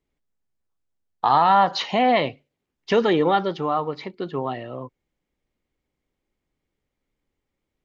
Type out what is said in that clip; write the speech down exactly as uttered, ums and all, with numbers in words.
아, 책. 저도 영화도 좋아하고 책도 좋아해요.